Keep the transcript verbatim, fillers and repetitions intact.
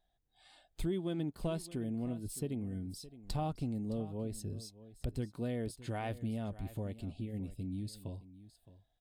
Three women cluster in one of the sitting rooms, talking in low voices, but their glares drive me out before I can hear anything useful.